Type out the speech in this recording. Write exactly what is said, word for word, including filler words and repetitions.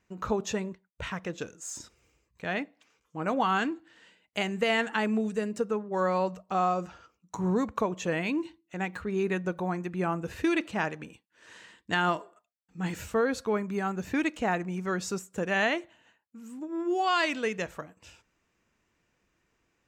coaching packages. Okay. one oh one. And then I moved into the world of group coaching and I created the Going to Beyond the Food Academy. Now, my first Going Beyond the Food Academy versus today, widely different.